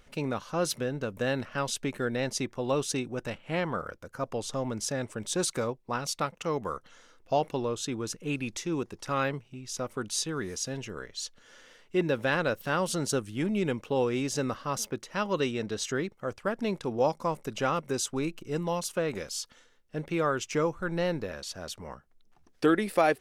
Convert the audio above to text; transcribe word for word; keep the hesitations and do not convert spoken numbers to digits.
The husband of then House Speaker Nancy Pelosi with a hammer at the couple's home in San Francisco last October. Paul Pelosi was eighty-two at the time. He suffered serious injuries. In Nevada, thousands of union employees in the hospitality industry are threatening to walk off the job this week in Las Vegas. N P R's Joe Hernandez has more. thirty-five